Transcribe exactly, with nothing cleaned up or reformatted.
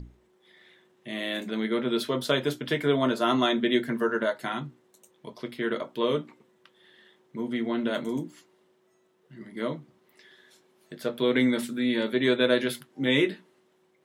And then we go to this website. This particular one is online video converter dot com. We'll click here to upload. movie one dot move. There we go. It's uploading the, the uh, video that I just made.